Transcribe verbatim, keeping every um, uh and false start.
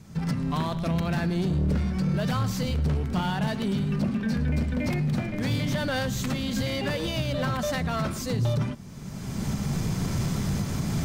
Entrons l'ami, le danser au paradis. Puis je me suis éveillé l'an cinquante-six.